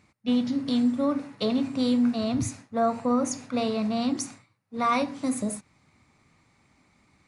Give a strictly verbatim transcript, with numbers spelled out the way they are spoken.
Didn't include any team names, logos, player names, likenesses.